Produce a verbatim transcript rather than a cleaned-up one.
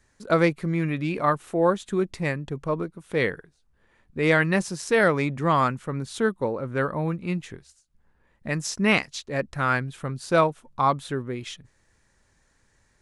of a community are forced to attend to public affairs, they are necessarily drawn from the circle of their own interests, and snatched at times from self-observation.